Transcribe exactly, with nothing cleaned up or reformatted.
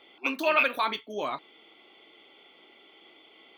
มึงโทษเราเป็นความผิดกูเหรอ